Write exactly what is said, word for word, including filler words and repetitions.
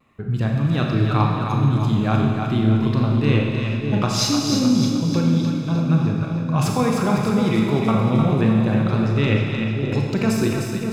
みたいな飲み屋というかコミュニティであるっていうことなんで、なんかシンプルに本当にななんていうんだろう、あそこへクラフトビール行こうから飲もうぜみたいな感じでポッドキャスト